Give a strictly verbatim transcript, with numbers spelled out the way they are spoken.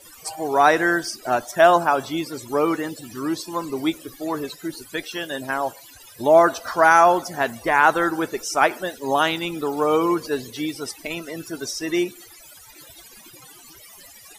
Gospel writers uh, tell how Jesus rode into Jerusalem the week before his crucifixion and how large crowds had gathered with excitement lining the roads as Jesus came into the city.